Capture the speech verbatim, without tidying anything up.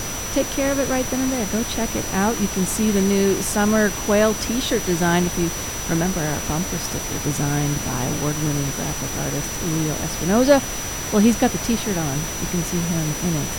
take care of it right then and there. Go check it out. You can see the new summer quail t-shirt design. If you remember our bumper sticker designed by award-winning graphic artist Julio Espinoza, well, he's got the t-shirt on. You can see him in it.